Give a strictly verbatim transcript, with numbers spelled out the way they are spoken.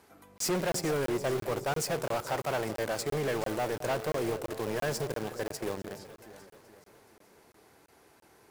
Siempre ha sido de vital importancia trabajar para la integración y la igualdad de trato y oportunidades entre mujeres y hombres.